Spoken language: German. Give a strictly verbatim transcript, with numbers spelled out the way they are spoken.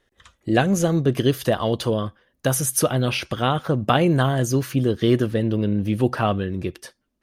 Langsam begriff der Autor, dass es zu einer Sprache beinahe so viele Redewendungen wie Vokabeln gibt.